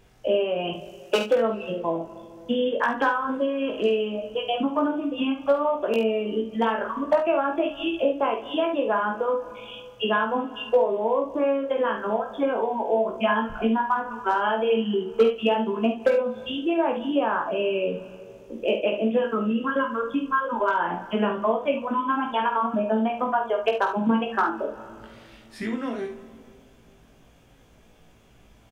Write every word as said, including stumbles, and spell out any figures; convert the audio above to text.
eh, este domingo. Y hasta donde eh, tenemos conocimiento, eh, la ruta que va a seguir estaría llegando, digamos, tipo doce de la noche o, o ya en la madrugada del, del día lunes, pero sí llegaría eh, eh, entre el domingo a la noche y madrugada, entre las doce y una de la mañana más o menos, la información que estamos manejando. Si uno... Eh...